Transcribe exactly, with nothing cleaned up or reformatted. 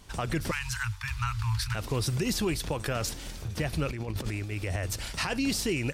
Our good friends at Bitmap Books. And of course, this week's podcast, definitely one for the Amiga heads. Have you seen